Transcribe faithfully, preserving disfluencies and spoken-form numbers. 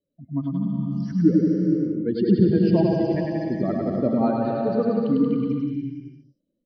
Für welche Internetshops Sie kennen, wir sagen öfter mal, das wird geben.